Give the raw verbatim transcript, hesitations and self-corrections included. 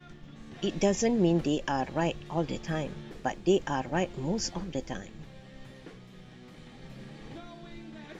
It doesn't mean they are right all the time, but they are right most of the time.